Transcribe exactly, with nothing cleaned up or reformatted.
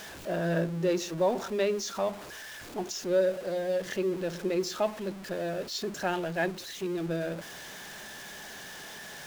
uh, deze woongemeenschap. Want we uh, gingen de gemeenschappelijke centrale ruimte gingen we